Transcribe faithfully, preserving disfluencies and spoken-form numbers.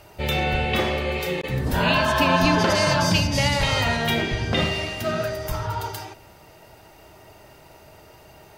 Please can you help me now?